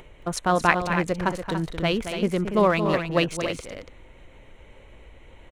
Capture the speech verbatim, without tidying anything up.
fell back to his accustomed place, his imploring look wasted.